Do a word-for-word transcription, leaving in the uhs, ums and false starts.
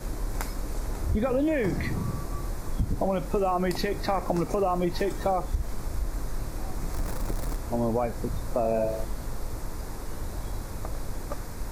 You got the nuke? I'm going to put that on me TikTok. I'm going to put that on me TikTok. I'm going to wait for it to fire.